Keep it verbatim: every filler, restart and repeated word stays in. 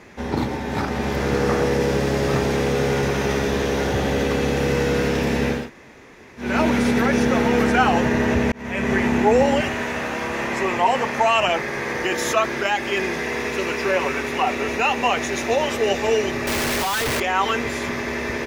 Now we stretch the hose out and we roll it so that all the product gets sucked back into the trailer that's left. There's not much. This hose will hold five gallons